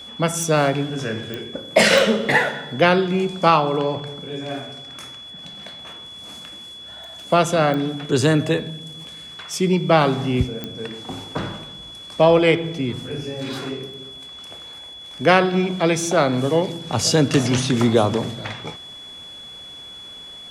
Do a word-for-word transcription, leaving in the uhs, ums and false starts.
Massari. Presente. Galli Paolo. Presente. Fasani. Presente. Sinibaldi. Presente. Paoletti. Presente. Galli Alessandro. Assente giustificato.